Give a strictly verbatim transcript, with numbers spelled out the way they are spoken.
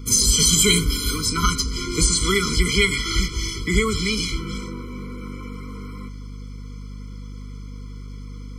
It's just a dream. No, it's not. This is real. You're here. You're here with me.